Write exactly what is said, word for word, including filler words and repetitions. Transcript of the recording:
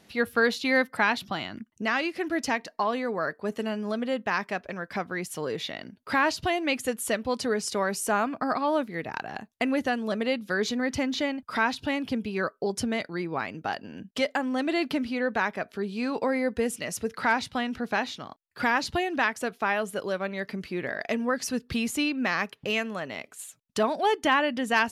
your first year of CrashPlan. Now you can protect all your work with an unlimited backup and recovery solution. CrashPlan makes it simple to restore some or all of your data. And with unlimited version retention, CrashPlan can be your ultimate rewind button. Get unlimited computer backup for you or your business with CrashPlan Professional. CrashPlan backs up files that live on your computer and works with P C, Mac, and Linux. Don't let data disasters